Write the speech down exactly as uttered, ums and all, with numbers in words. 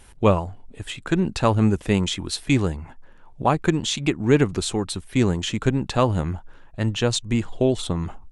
Well, if she couldn't tell him the thing she was feeling, why couldn't she get rid of the sorts of feelings she couldn't tell him, and just be wholesome?